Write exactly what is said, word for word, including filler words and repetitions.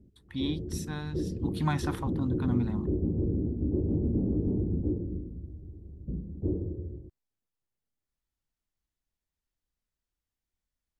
Pizzas. O que mais tá faltando que eu não me lembro?